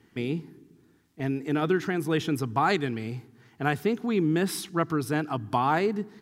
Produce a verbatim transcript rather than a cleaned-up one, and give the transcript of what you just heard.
me, and in other translations, abide in me. And I think we misrepresent abide